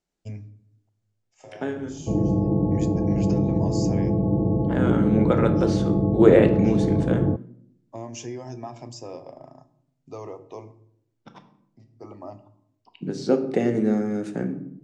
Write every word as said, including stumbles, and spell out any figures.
ايوه. فمش مش مش ده مش ده اللي مأثر يعني. ايوه مجرد بس وقعت موسم، فاهم. اه مش هيجي واحد معاه خمسة دوري أبطال يتكلم عنها. بالظبط يعني ده فاهم.